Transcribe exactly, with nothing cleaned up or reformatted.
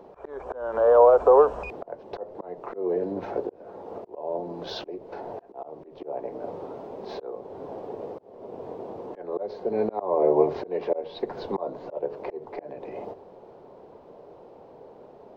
Houston, A O S, over. I've tucked my crew in for the long sleep, and I'll be joining them soon. In less than an hour, we'll finish our sixth month out of Cape Kennedy.